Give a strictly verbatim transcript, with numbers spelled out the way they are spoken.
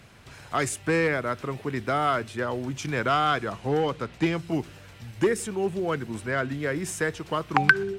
A espera, a tranquilidade, o itinerário, a rota, tempo desse novo ônibus, né? A linha I sete quatro um,